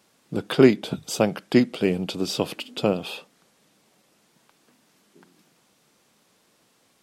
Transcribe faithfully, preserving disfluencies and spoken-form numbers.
The cleat sank deeply into the soft turf.